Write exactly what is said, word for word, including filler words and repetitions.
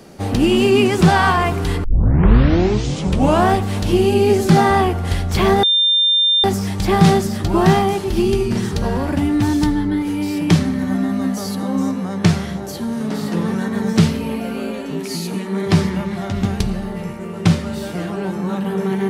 He's like, what he's like, tell us, tell us what he.